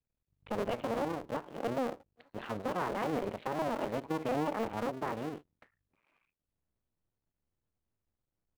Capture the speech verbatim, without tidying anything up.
فده كمان لا، يقول له يحذره على الاقل، انت فعلا لو اذيتني تاني انا هرد عليك.